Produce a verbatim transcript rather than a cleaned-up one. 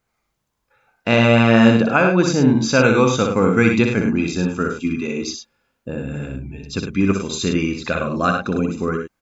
And I was in Saragossa for a very different reason for a few days. Um, it's a beautiful city. It's got a lot going for it.